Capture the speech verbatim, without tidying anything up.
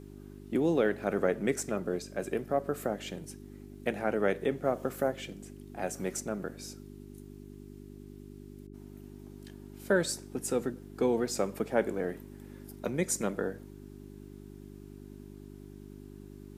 You will learn how to write mixed numbers as improper fractions and how to write improper fractions as mixed numbers. First, let's over, go over some vocabulary. A mixed number